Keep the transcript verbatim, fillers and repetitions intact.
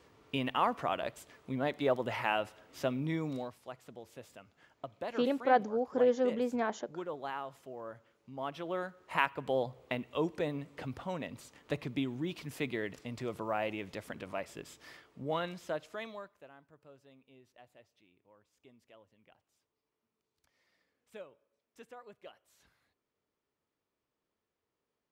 Фильм про двух рыжих близняшек. Modular, hackable, and open components that could be reconfigured into a variety of different devices. One such framework that I'm proposing is S S G, or Skin Skeleton Guts. So, to start with guts.